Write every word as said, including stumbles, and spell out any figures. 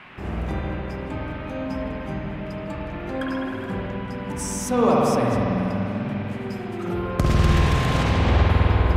It's so upsetting.